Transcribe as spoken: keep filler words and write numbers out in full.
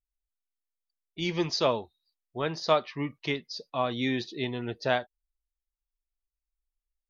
Even so, when such rootkits are used in an attack,